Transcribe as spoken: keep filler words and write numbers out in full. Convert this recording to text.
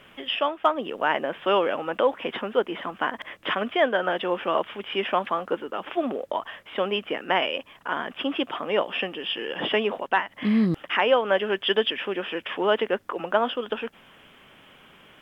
双方以外呢，所有人我们都可以称作第三方。常见的呢，就是说夫妻双方各自的父母、兄弟姐妹啊、呃、亲戚朋友，甚至是生意伙伴。嗯，还有呢，就是值得指出，就是除了这个我们刚刚说的都是